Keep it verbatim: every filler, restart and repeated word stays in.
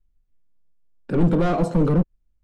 طب انت بقى اصلا جربت